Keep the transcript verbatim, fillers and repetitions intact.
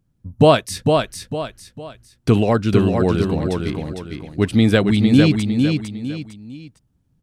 But, but, but, but, the larger the, the reward, larger is, the going reward is going to be, which means that which we means need, that we need, we need, we need